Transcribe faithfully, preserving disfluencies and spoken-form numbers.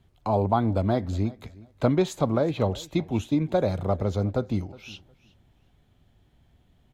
El Banc de Mèxic també estableix els tipus d'interès representatius.